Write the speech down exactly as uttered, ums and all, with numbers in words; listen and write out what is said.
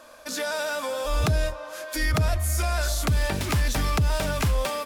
Jawohl, die Batze schmeckt mich